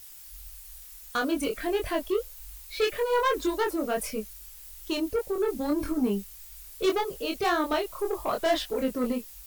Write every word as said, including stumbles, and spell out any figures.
আমি যেখানে থাকি সেখানে আমার যোগাযোগ আছে, কিন্তু কোনো বন্ধু নেই এবং এটা আমায় খুব হতাশ করে তোলে।